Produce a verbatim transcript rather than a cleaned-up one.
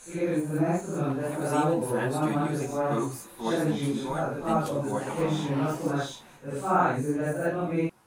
Because even France you're using both voice and keyboard and keyboard.